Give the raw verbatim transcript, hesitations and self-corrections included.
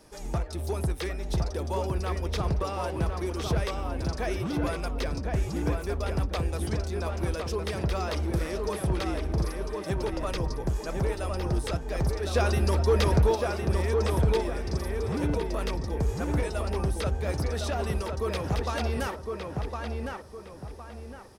Batifonze veni chita wao na mochamba na pwelo shai kaidi bana pyanga ibe bana banga sweet na pwela chomyanga iwe eko suli eko panoko na pwela mulu saka especially noko noko eko noko eko panoko na pwela mulu saka especially noko noko hapani na hapani na